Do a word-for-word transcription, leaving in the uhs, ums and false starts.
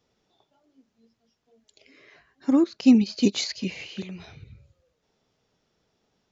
русские мистические фильмы